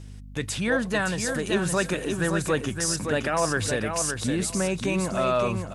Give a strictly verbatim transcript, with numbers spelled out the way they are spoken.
The tears well, down the tears his face. It was like a, it was there was like, like, a, there was like like Oliver said, like excuse making of